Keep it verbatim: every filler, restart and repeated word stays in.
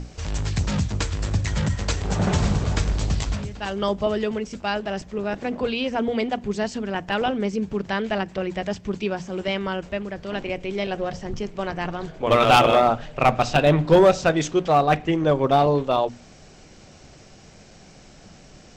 El nou pavelló municipal de l'Espluga de Francolí és el moment de posar sobre la taula el més important de l'actualitat esportiva. Saludem el Pep Morató, la Triatella i l'Eduard Sánchez. Bona tarda. Bona tarda. Repassarem com s'ha viscut l'acte inaugural del